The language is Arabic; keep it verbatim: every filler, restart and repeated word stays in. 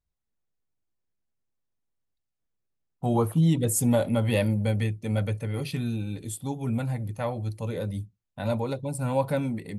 هو فيه، بس ما ما بيعم- ما, بيت ما بيتبعوش الاسلوب والمنهج بتاعه بالطريقه دي. يعني انا بقول لك مثلا هو كان